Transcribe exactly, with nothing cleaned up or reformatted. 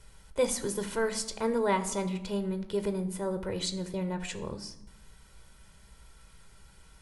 This was the first and the last entertainment given in celebration of their nuptials.